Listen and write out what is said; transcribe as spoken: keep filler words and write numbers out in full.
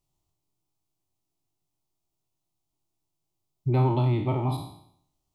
لا والله بره مصر.